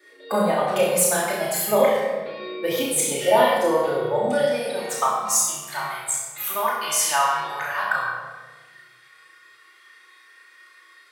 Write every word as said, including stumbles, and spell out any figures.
Kom je al kennis maken met Flor? We gidsen je graag door de wonderwereld van ons intranet. Flor is jouw orakel.